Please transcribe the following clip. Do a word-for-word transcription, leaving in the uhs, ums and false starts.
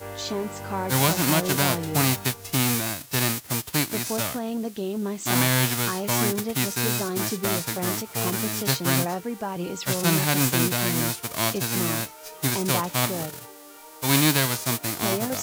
Chance cards. There wasn't much about twenty fifteen that didn't completely Before suck. playing the game myself, my marriage was I assumed it was designed to be a frantic competition where everybody is rolling at the same time. Our son hadn't been diagnosed with autism yet. He was still a toddler. But we knew there was something off about him.